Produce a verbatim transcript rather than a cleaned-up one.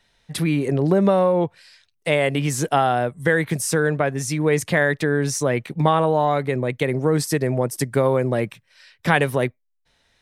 tweet in the limo, and he's uh very concerned by the Z-Ways characters like monologue and like getting roasted, and wants to go and like kind of like